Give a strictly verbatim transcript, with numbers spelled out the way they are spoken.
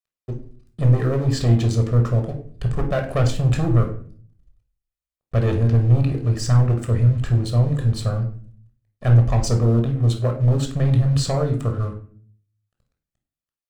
in the early stages of her trouble, to put that question to her. But it had immediately sounded for him to his own concern, and the possibility was what most made him sorry for her.